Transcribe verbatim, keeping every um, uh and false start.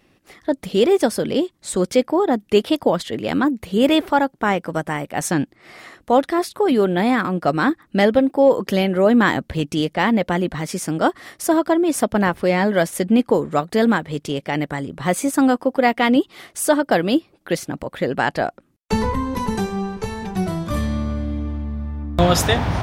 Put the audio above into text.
र धेरै जसोले सोचेको र देखेको अस्ट्रेलियामा धेरै फरक पाएको बताएका छन्। पोडकास्टको यो नयाँ अङ्कमा मेलबर्नको ग्लेनरोयमा भेटिएका नेपाली भाषीसँग सहकर्मी सपना फुयाल र सिडनीको रकडेलमा भेटिएका नेपाली भाषीसँगको कुराकानी सहकर्मी कृष्ण पोखरेलबाट। नमस्ते,